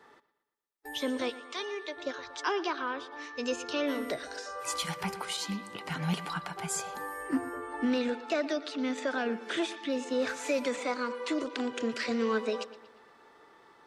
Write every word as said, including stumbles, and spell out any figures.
J'aimerais une tenue de pirate, un garage et des Skylanders. Si tu vas pas te coucher, le Père Noël pourra pas passer. Mais le cadeau qui me fera le plus plaisir, c'est de faire un tour dans ton traîneau avec toi.